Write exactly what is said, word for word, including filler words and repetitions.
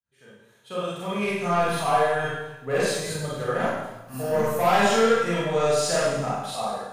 So the twenty-eight times higher risk is in Moderna. For Pfizer, it was seven times higher.